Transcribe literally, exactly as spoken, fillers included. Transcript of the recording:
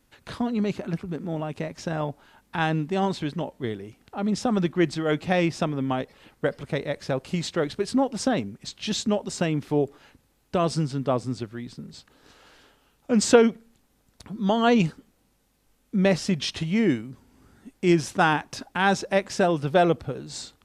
Can't you make it a little bit more like Excel? And the answer is not really. I mean, some of the grids are okay, some of them might replicate Excel keystrokes, but it's not the same. It's just not the same for dozens and dozens of reasons. And so my message to you is that as Excel developers,